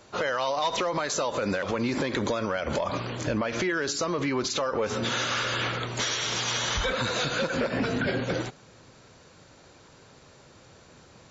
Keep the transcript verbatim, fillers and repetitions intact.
Fair. I'll, I'll throw myself in there when you think of Glenn Radebaugh. And my fear is some of you would start with...